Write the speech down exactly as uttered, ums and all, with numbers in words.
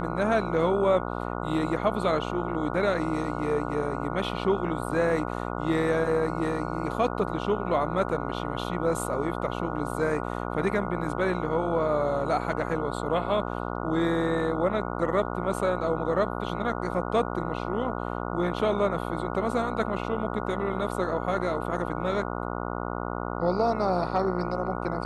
منها اللي هو ي- يحافظ على الشغل، وده ي- ي- ي- يمشي شغله ازاي، ي- ي- يخطط لشغله عامة، مش يمشيه بس، او يفتح شغل ازاي. فدي كان بالنسبة لي اللي هو لا، حاجة حلوة الصراحة. و... وانا جربت مثلا، او ما جربتش، ان انا خططت المشروع وان شاء الله انفذه. انت مثلا عندك مشروع ممكن تعمله لنفسك او حاجة، او في حاجة في دماغك؟ والله انا حابب ان انا ممكن